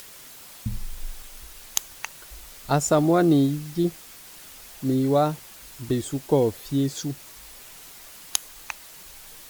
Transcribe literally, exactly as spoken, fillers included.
Asamoah ni mi wa be su kɔɔ fie su.